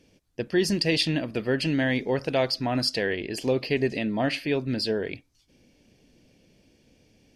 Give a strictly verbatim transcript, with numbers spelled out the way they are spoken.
The Presentation of the Virgin Mary Orthodox Monastery is located in Marshfield, Missouri.